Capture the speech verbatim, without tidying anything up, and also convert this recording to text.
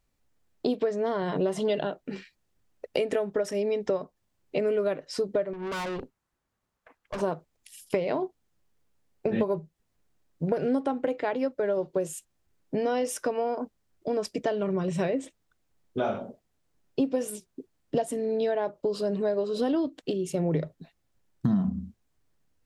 Y pues nada, la señora entra a un procedimiento en un lugar súper mal, o sea, feo, un Sí. poco, bueno, no tan precario, pero pues no es como un hospital normal, ¿sabes? Claro. Y pues la señora puso en juego su salud y se murió. Hmm.